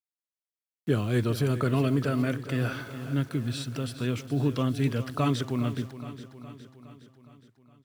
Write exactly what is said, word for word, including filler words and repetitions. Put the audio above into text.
Joo, ei tosiaankaan ole mitään merkkejä näkyvissä tästä, jos puhutaan siitä, että kansakunnat